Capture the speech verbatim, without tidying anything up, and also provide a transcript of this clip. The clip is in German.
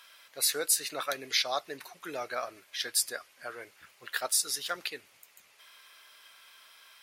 Das hört sich nach einem Schaden im Kugellager an, schätzte Aaron und kratzte sich am Kinn.